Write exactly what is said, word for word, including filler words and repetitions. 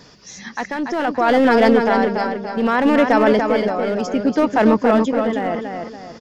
Accanto alla quale una grande targa di marmo recava alle stelle d'oro, Istituto Farmacologico della R.